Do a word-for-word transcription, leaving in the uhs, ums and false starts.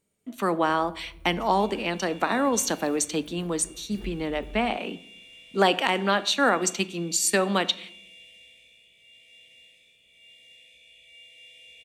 for a while, and all the antiviral stuff I was taking was keeping it at bay. Like, I'm not sure. I was taking so much